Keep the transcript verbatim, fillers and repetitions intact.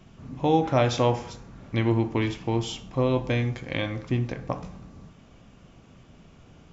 Ho Kai South Neighbourhood Police Post Pearl Bank and CleanTech Park